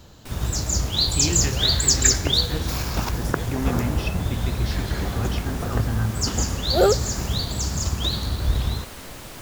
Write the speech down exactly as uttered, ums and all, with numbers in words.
Ziel des Ateliers ist es, dass sich junge Menschen mit der Geschichte Deutschlands auseinandersetzen.